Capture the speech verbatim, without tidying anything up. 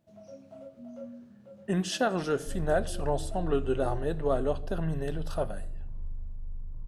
Une charge finale sur l'ensemble de l'armée doit alors terminer le travail.